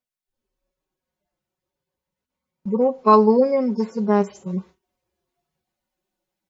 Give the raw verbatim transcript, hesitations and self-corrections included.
Группа Lumen государство.